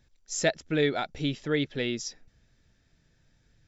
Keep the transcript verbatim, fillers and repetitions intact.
Set blue at P three, please.